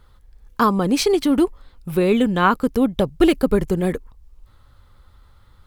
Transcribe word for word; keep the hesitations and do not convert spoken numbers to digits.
ఆ మనిషిని చూడు. వేళ్ళు నాకుతూ డబ్బు లెక్కపెడుతున్నాడు.